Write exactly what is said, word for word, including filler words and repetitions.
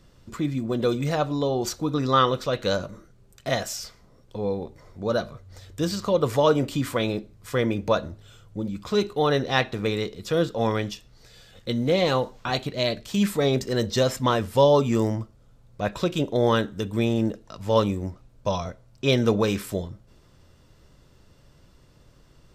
preview window, you have a little squiggly line, looks like a S or whatever. This is called the volume keyframing framing button. When you click on it and activate it, it turns orange. And now I can add keyframes and adjust my volume by clicking on the green volume bar in the waveform.